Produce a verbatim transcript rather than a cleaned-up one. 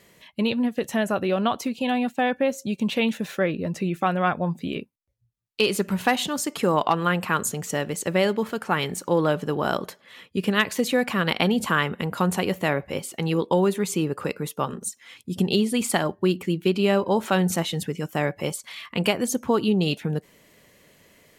And even if it turns out that you're not too keen on your therapist, you can change for free until you find the right one for you. It is a professional, secure online counselling service available for clients all over the world. You can access your account at any time and contact your therapist, and you will always receive a quick response. You can easily set up weekly video or phone sessions with your therapist and get the support you need from the